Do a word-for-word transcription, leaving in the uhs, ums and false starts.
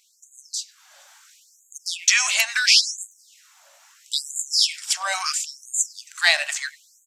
Do Henderson throw a... Granted, if you're